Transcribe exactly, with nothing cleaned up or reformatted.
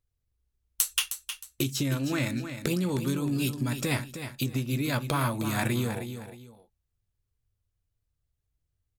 I ceng angwen piny obedo ng'ich matek i digri apar wiye aryo.